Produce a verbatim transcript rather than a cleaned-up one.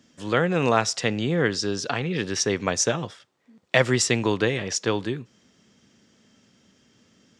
Learned in the last ten years is I needed to save myself. Every single day, I still do.